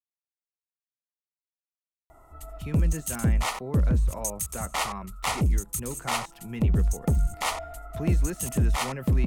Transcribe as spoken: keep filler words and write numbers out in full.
human design for us all dot com to get your no-cost mini report. Please listen to this wonderfully